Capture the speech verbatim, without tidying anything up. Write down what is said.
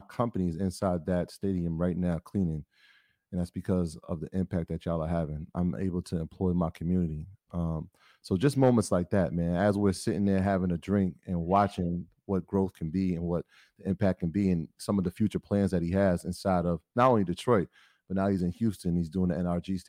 companies inside that stadium right now cleaning. And that's because of the impact that y'all are having. I'm able to employ my community. Um, so just moments like that, man, as we're sitting there having a drink and watching what growth can be and what the impact can be and some of the future plans that he has inside of not only Detroit, but now he's in Houston. He's doing the N R G